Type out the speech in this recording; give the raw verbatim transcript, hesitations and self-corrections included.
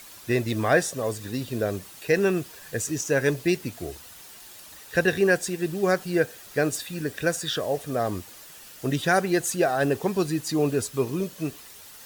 den die meisten aus Griechenland kennen. Es ist der Rembetiko. Katharina Tsiridou hat hier ganz viele klassische Aufnahmen. Und ich habe jetzt hier eine Komposition des berühmten